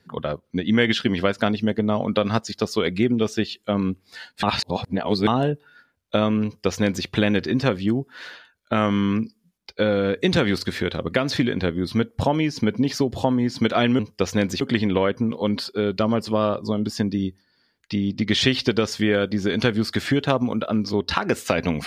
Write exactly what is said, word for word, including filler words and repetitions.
oder eine E-Mail geschrieben, ich weiß gar nicht mehr genau. Und dann hat sich das so ergeben, dass ich ähm, ach, doch, eine Auswahl, ähm, das nennt sich Planet Interview, ähm, äh, Interviews geführt habe. Ganz viele Interviews mit Promis, mit nicht so Promis, mit allen möglichen, das nennt sich wirklichen Leuten. Und äh, damals war so ein bisschen die die die Geschichte, dass wir diese Interviews geführt haben und an so Tageszeitungen